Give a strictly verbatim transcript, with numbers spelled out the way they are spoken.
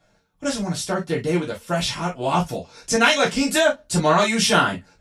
Who doesn't want to start their day with a fresh hot waffle? Tonight, La Quinta, tomorrow you shine.